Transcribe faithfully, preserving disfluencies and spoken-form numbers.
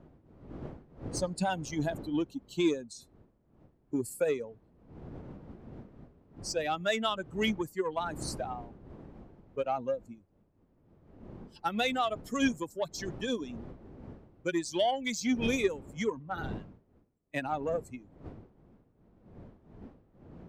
Sometimes you have to look at kids who have failed and say, I may not agree with your lifestyle, but I love you. I may not approve of what you're doing, but as long as you live, you're mine, and I love you.